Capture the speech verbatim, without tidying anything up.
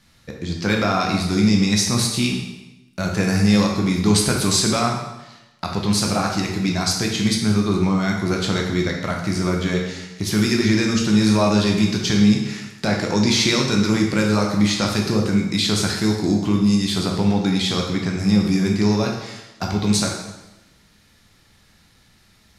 že treba ísť do inej miestnosti, ten hnev akoby dostať zo seba a potom sa vrátiť akoby naspäť. Čiže my sme toto s mojou Jankou začali akoby tak praktizovať, že keď sme videli, že jeden už to nezvláda, že je vytočený, tak odišiel, ten druhý predal akoby štafetu a ten išiel sa chvíľku ukludniť, išiel sa pomodliť, išiel akoby ten hnev vyventilovať a potom sa